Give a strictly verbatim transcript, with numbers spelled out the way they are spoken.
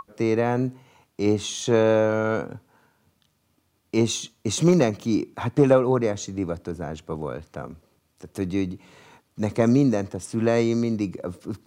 téren, és, és, és mindenki, hát például óriási divatozásban voltam. Tehát, hogy úgy, nekem mindent a szüleim mindig